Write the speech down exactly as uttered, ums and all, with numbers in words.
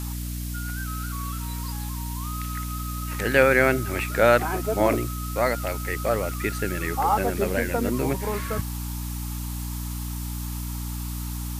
Hello everyone, नमस्कार, good morning. स्वागत है आपका एक और बार फिर से मेरे YouTube channel love ride Nandu में।